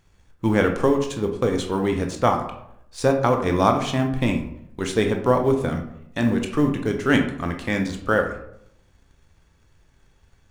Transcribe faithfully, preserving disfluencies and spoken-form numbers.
who had approached to the place where we had stopped, set out a lot of champagne which they had brought with them, and which proved a good drink on a Kansas prairie.